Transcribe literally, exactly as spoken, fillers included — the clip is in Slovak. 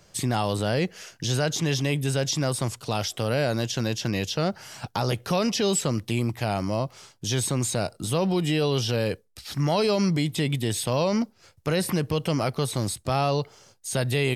si naozaj, že začneš niekde, začínal som v kláštore a niečo, niečo, niečo, ale končil som tým, kámo, že som sa zobudil, že v mojom byte, kde som, presne potom, ako som spal, sa deje